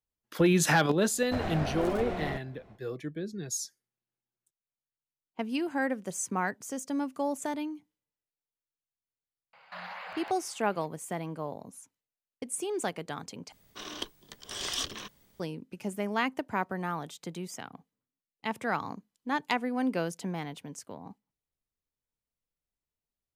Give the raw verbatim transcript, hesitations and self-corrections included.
Please have a listen, enjoy, and build your business. Have you heard of the SMART system of goal setting? People struggle with setting goals. It seems like a daunting task because they lack the proper knowledge to do so. After all, not everyone goes to management school.